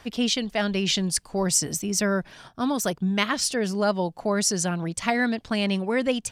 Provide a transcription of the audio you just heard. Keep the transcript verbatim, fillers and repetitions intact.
Vacation Foundations courses. These are almost like master's level courses on retirement planning where they